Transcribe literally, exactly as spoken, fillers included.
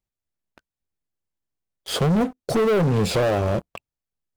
その頃にさ、